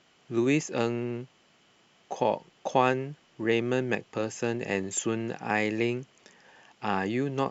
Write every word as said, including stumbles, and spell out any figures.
Louis Ng Kok Kwang Ronald MacPherson and Soon Ai Ling are you not